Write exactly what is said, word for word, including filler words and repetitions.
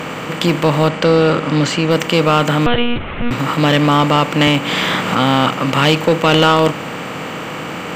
कि बहुत मुसीबत के बाद हमारी हमारे माँ बाप ने भाई को पाला और